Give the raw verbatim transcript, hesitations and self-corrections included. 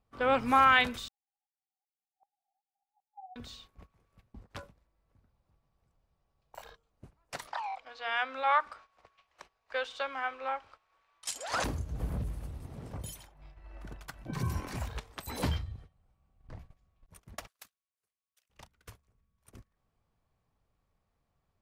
That was mine. There's a hemlock. Custom hemlock.